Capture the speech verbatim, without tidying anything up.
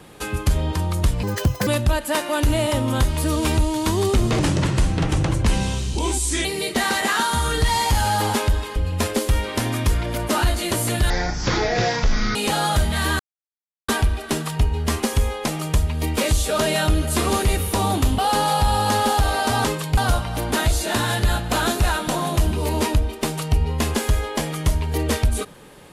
Umepata kwa neema tu. Usinidharau leo kwa jinsi unaniona. Kesho ya mtu ni fumbo. Maisha anapanga Mungu.